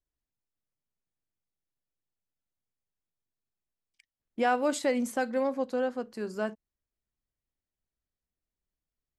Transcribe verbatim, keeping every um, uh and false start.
Ya boş ver, Instagram'a fotoğraf atıyoruz zaten.